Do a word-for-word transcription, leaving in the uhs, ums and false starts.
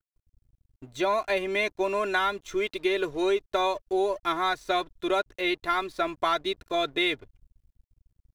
जँ एहिमे कोनो नाम छुटि गेल होय तऽ ओ अहाँसभ तुरत एहिठाम सम्पादित कऽ देब।